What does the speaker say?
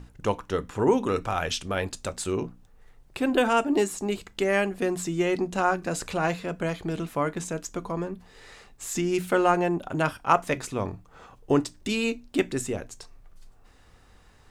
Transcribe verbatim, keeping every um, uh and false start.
Doktor Prugelpeist meint dazu: Kinder haben es nicht gern, wenn sie jeden Tag das gleiche Brechmittel vorgesetzt bekommen. Sie verlangen nach Abwechslung. Und die gibt es jetzt.